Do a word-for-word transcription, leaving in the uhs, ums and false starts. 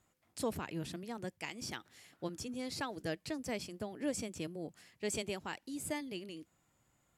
做法有什么样的感想？我们今天上午的正在行动热线节目，热线电话一三零零。